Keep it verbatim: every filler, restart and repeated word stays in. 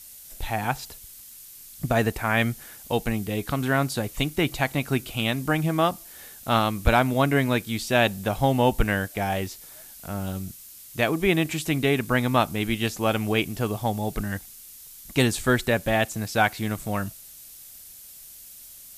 passed by the time opening day comes around. So I think they technically can bring him up. Um, but I'm wondering, like you said, the home opener, guys, um, that would be an interesting day to bring him up. Maybe just let him wait until the home opener, get his first at-bats in a Sox uniform.